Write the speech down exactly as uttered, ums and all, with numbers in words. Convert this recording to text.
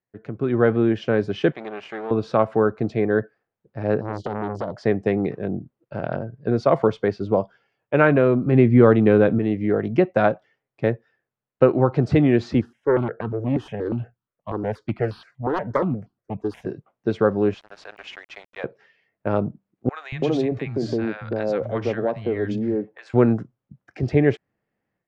completely revolutionized the shipping industry. Well, the software container has done the exact same thing in, uh, in the software space as well. And I know many of you already know that, many of you already get that, okay? But we're continuing to see further evolution on this because we're not done with this this revolution, this industry change yet. Um, one of the interesting, one of the interesting things, things uh, as I've watched over the years, years is when containers